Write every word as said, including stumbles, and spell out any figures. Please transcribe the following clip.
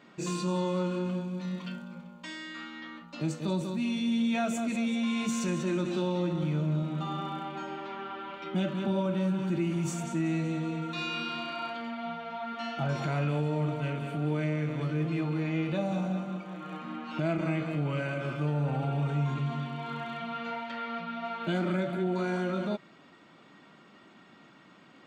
Sol, estos días grises del otoño me ponen triste. Al calor del fuego de mi hoguera te recuerdo hoy, te recuerdo.